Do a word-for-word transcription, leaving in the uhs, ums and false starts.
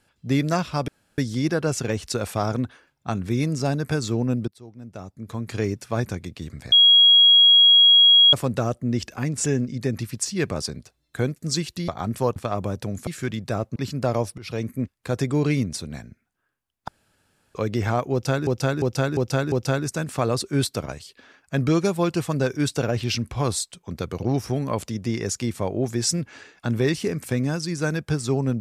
Demnach habe jeder das Recht zu erfahren, an wen seine personenbezogenen Daten konkret weitergegeben werden. Wenn von Daten nicht einzeln identifizierbar sind, könnten sich die Antwortverarbeitung für die Datenlichen darauf beschränken, Kategorien zu nennen. EuGH-Urteil Urteil, Urteil, Urteil, Urteil ist ein Fall aus Österreich. Ein Bürger wollte von der österreichischen Post unter Berufung auf die D S G V O wissen, an welche Empfänger sie seine Personen